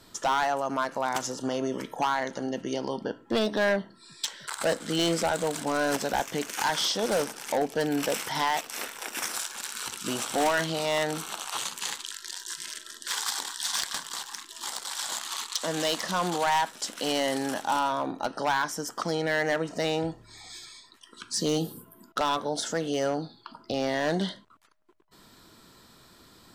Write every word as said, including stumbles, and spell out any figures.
style of my glasses maybe required them to be a little bit bigger. But these are the ones that I picked. I should have opened the pack beforehand. And they come wrapped in um, a glasses cleaner and everything. See? Goggles for you. And